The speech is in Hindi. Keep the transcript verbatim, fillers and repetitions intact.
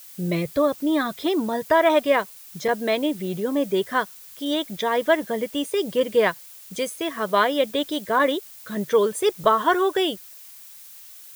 मैं तो अपनी आंखें मलता रह गया जब मैंने वीडियो में देखा कि एक ड्राइवर गलती से गिर गया, जिससे हवाई अड्डे की गाड़ी कंट्रोल से बाहर हो गई।